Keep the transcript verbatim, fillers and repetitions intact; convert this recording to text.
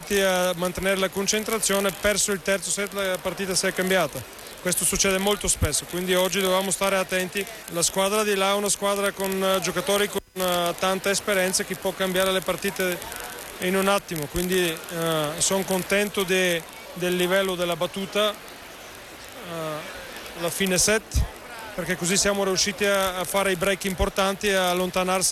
a mantenere la concentrazione, perso il terzo set, la partita si è cambiata. Questo succede molto spesso, quindi oggi dovevamo stare attenti. La squadra di là è una squadra con giocatori con uh, tanta esperienza che può cambiare le partite in un attimo, quindi uh, sono contento de, del livello della battuta uh, alla fine set, perché così siamo riusciti a, a fare i break importanti e a allontanarsi